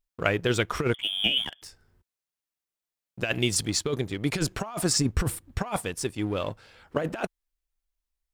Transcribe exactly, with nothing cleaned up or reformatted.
right? There's a critical moment that needs to be spoken to, because prophecy, prof- prophets, if you will, right? That's